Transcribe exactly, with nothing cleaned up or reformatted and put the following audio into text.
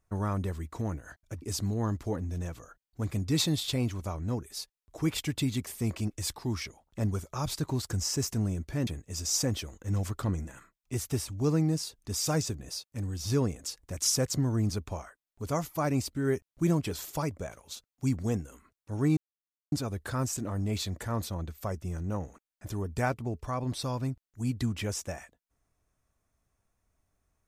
around every corner is more important than ever. When conditions change without notice, quick strategic thinking is crucial, and with obstacles consistently impending is essential in overcoming them. It's this willingness, decisiveness, and resilience that sets Marines apart. With our fighting spirit, we don't just fight battles, we win them. Marines are the constant our nation counts on to fight the unknown, and through adaptable problem solving, we do just that.